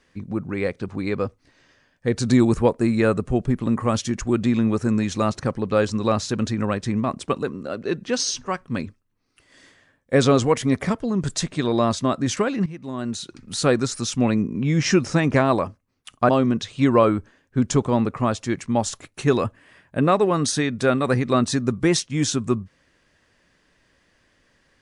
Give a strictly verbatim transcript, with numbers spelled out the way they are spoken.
would react if we ever had to deal with what the uh, the poor people in Christchurch were dealing with in these last couple of days, in the last seventeen or eighteen months. But it just struck me, as I was watching a couple in particular last night, the Australian headlines say this this morning: you should thank Allah, a moment hero who took on the Christchurch mosque killer. Another one said, another headline said, the best use of the